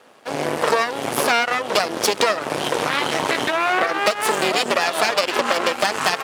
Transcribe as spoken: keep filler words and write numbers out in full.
Gong Sorong dan Jedor. Rompet sendiri berasal dari kependekan kata